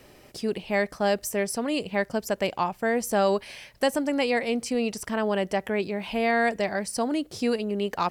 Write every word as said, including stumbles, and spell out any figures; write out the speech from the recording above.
cute hair clips. There's so many hair clips that they offer. So if that's something that you're into and you just kind of want to decorate your hair, there are so many cute and unique options